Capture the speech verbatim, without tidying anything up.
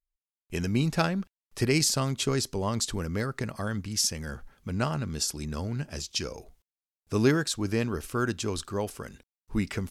In the meantime, today's song choice belongs to an American R and B singer mononymously known as Joe. The lyrics within refer to Joe's girlfriend, who he confirmed